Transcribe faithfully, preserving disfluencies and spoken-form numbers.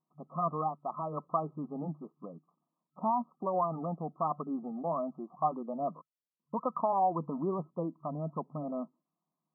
to counteract the higher prices and interest rates, cash flow on rental properties in Lawrence is harder than ever. Book a call with the Real Estate Financial Planner